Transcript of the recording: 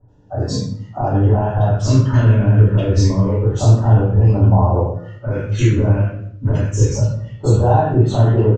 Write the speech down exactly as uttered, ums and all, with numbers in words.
I think uh, you want to have some kind of enterprise model or some kind of payment model uh, through that, that system. So that is targeted